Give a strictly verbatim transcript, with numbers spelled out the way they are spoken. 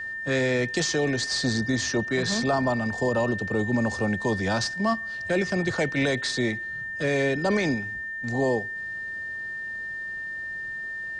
ε, και σε όλες τις συζητήσεις οι οποίες mm-hmm. λάμβαναν χώρα όλο το προηγούμενο χρονικό διάστημα. Η αλήθεια είναι ότι είχα επιλέξει ε, να μην βγω